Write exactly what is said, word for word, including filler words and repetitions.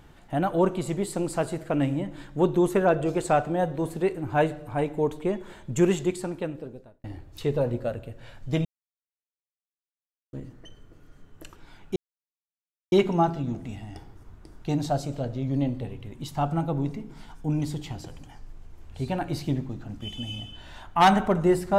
है ना, और किसी भी संघ शासित का नहीं है, वो दूसरे राज्यों के साथ में या दूसरे हाई हाई कोर्ट के ज्यूरिसडिक्शन के अंतर्गत आते हैं, क्षेत्राधिकार के। दिल्ली एकमात्र यूटी है, केंद्र शासित राज्य, यूनियन टेरिटरी। स्थापना कब हुई थी? उन्नीस सौ छियासठ में, ठीक है ना, इसकी भी कोई खंडपीठ नहीं है। आंध्र प्रदेश का